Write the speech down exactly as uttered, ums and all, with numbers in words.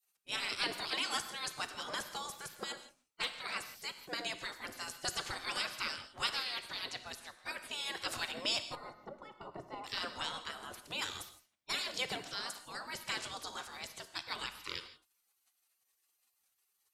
Yeah, and for any listeners with wellness goals this month, Nectar has six menu preferences to support your lifestyle. Whether you're trying to boost your protein, avoiding meat, or simply focusing on well-balanced meals. And you can pause or reschedule deliveries to fit your lifestyle.